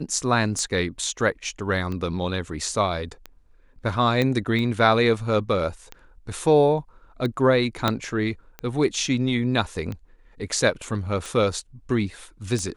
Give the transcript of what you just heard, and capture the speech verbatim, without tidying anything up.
Its landscape stretched around them on every side. Behind, the green valley of her birth. Before, a grey country of which she knew nothing, except from her first brief visit